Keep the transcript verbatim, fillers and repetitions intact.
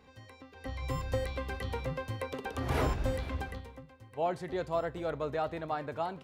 walled city authority और बल्दियाती नुमाइंदगान